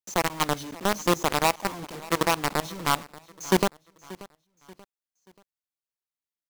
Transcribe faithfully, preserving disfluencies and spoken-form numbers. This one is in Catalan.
seran elegibles des de la data en què el programa regional sigui